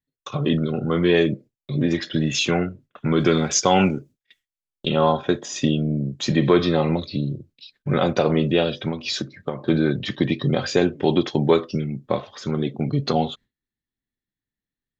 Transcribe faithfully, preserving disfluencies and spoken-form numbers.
travailler, dans- on me met dans des expositions, on me donne un stand, et en fait, c'est une, c'est des boîtes généralement qui, qui ont l'intermédiaire, justement, qui s'occupent un peu de- du côté commercial pour d'autres boîtes qui n'ont pas forcément les compétences